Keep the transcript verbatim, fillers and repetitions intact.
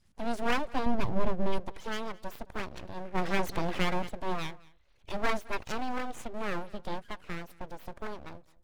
There was one thing that would have made the pang of disappointment in her husband harder to bear. It was that anyone should know he gave her cause for disappointment.